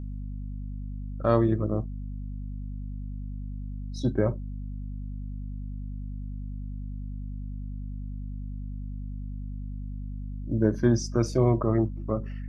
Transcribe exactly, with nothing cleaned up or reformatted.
Ah oui, voilà. Super. Ben, félicitations encore une fois.